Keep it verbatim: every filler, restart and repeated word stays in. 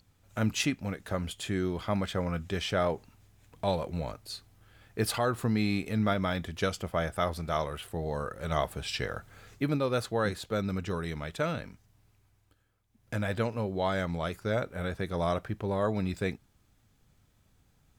I'm cheap when it comes to how much I want to dish out all at once. It's hard for me in my mind to justify one thousand dollars for an office chair, even though that's where I spend the majority of my time. And I don't know why I'm like that, and I think a lot of people are when you think,